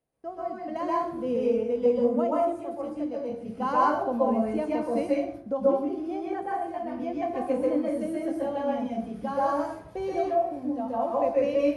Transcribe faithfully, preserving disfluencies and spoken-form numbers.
Todo el plan de, del Uruguay cien por ciento electrificado, como decía José, dos mil quinientas de las viviendas que según el censo estaban identificadas, pero junto a O P P